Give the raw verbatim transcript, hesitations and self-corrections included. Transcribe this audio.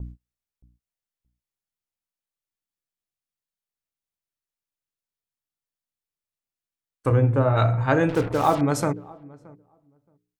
طب انت، هل انت بتلعب مثلا